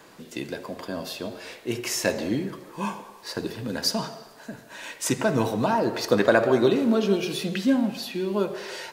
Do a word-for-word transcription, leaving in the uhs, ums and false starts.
de la compréhension, et que ça dure, oh, ça devient menaçant. C'est pas normal, puisqu'on n'est pas là pour rigoler. Moi, je, je suis bien, je suis heureux.